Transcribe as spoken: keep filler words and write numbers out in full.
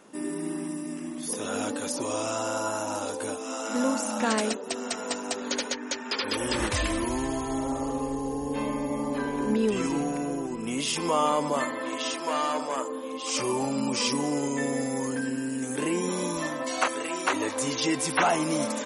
Saga Swaga Blue Sky Music Nishmama Nishmama Shum Shum Ri Le D J Divine